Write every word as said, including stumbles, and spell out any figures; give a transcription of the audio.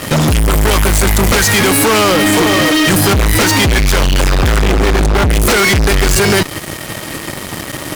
Real consistent whiskey to fraud. You feel frisky to jump. thirty niggas in the